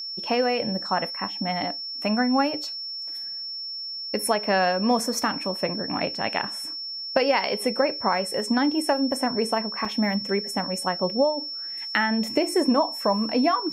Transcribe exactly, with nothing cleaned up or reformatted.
K weight and the Cardiff Cashmere fingering weight. It's like a more substantial fingering weight, I guess. But yeah, it's a great price. It's ninety-seven percent recycled cashmere and three percent recycled wool. And this is not from a yarn